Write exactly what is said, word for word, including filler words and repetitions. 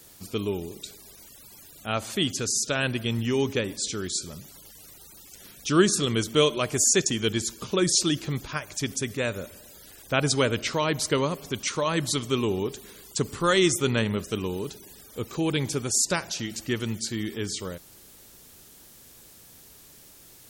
of the Lord. Our feet are standing in your gates, Jerusalem. Jerusalem is built like a city that is closely compacted together. That is where the tribes go up, the tribes of the Lord, to praise the name of the Lord, according to the statute given to Israel.